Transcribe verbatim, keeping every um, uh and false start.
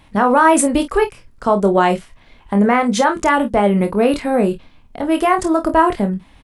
"Now rise and be quick," called the wife, and the man jumped out of bed in a great hurry and began to look about him.